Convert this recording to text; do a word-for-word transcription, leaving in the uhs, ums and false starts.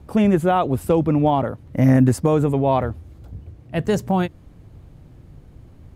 clean this out with soap and water and dispose of the water. At this point,